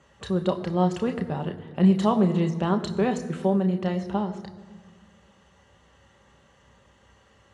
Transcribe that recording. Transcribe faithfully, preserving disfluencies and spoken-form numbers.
to a doctor last week about it, and he told me that it is bound to burst before many days passed.